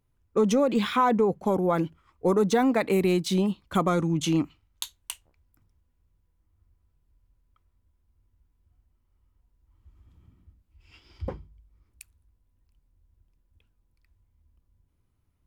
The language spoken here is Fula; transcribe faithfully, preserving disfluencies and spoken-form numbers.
ɗo jooɗi haa dow korwal, o ɗo janga ɗereeji kabaruuji.